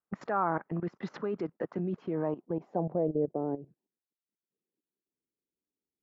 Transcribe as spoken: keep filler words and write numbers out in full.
star and was persuaded that a meteorite lay somewhere nearby.